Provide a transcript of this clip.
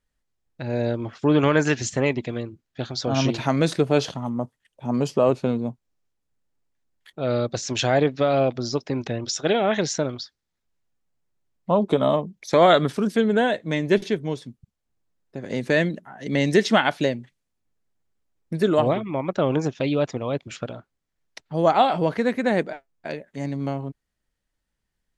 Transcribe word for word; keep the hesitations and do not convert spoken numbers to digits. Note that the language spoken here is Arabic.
آه، المفروض ان هو نازل في السنه دي كمان في انا خمسة وعشرين. متحمس له فشخ عامة، متحمس له أوي الفيلم ده. آه، بس مش عارف بقى بالظبط امتى يعني، بس غالبا على اخر السنه مثلا. ممكن اه، سواء المفروض الفيلم ده ما ينزلش في موسم، طب يعني فاهم، ما ينزلش مع افلام، ينزل هو لوحده. عامه لو نزل في اي وقت من الاوقات مش فارقه. هو اه، هو كده كده هيبقى يعني ما